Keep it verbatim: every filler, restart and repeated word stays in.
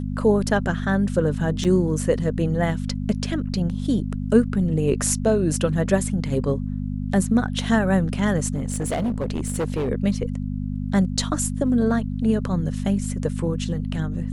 caught up a handful of her jewels that had been left, a tempting heap openly exposed on her dressing table, as much her own carelessness as anybody's, Sophia admitted, and tossed them lightly upon the face of the fraudulent canvas.